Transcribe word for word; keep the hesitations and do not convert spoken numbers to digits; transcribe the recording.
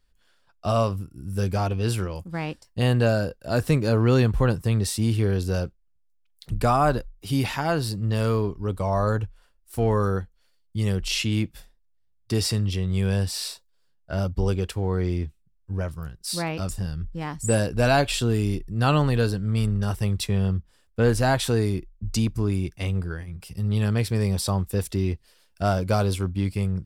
of the God of Israel. Right. And uh, I think a really important thing to see here is that God, he has no regard for, you know, cheap, disingenuous, uh, obligatory reverence right. of him. Yes. That that actually not only does it mean nothing to him, but it's actually deeply angering. And, you know, it makes me think of Psalm fifty. Uh, God is rebuking